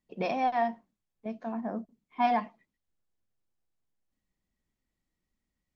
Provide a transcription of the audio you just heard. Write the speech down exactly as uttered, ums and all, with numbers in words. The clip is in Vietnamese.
để để coi thử hay là